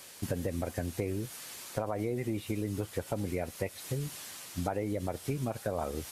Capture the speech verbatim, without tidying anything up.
intendent mercantil, treballà i dirigí la indústria familiar tèxtil Varella Martí i Mercadal.